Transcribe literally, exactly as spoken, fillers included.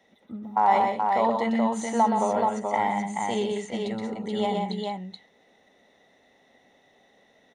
by golden, golden slumbers and sails into the end.